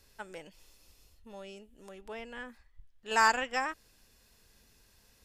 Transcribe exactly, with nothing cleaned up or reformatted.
también. Muy, muy buena. Larga.